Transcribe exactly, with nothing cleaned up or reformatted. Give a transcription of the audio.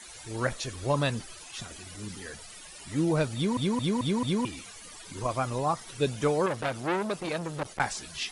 Wretched woman, shouted Bluebeard, you have you, you, you, you, you, you have unlocked the door of that room at the end of the passage.